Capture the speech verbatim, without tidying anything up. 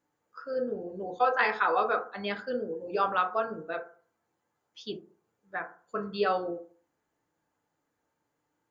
คือหนู หนูเข้าใจค่ะว่าแบบอันเนี้ยคือหนู หนูยอมรับว่าหนูแบบผิดแบบคนเดียว